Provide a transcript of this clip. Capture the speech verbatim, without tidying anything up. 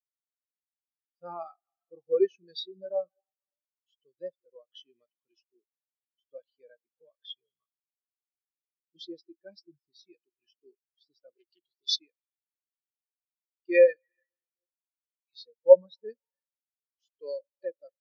Θα προχωρήσουμε σήμερα στο δεύτερο αξίωμα του Χριστού, στο αρχιερατικό αξίωμα. Ουσιαστικά στην θυσία του Χριστού, στη σταυρική του θυσία. Και εισερχόμαστε στο τέταρτο